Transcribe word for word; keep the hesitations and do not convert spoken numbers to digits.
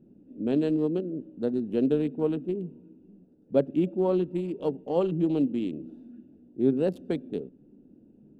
men and women, that is gender equality, but equality of all human beings, irrespective